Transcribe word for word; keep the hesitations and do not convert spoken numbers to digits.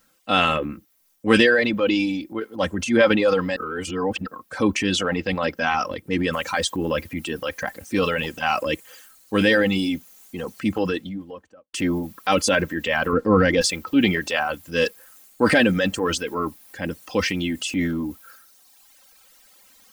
Um, were there anybody, like, would you have any other mentors or, or coaches or anything like that? Like maybe in like high school, like if you did like track and field or any of that, like, were there any, you know, people that you looked up to outside of your dad, or, or I guess including your dad, that were kind of mentors that were kind of pushing you to